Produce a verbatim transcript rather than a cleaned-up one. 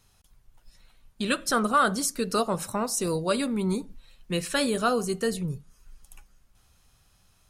Il obtiendra un disque d'or en France et au Royaume-Uni, mais faillira aux États-Unis.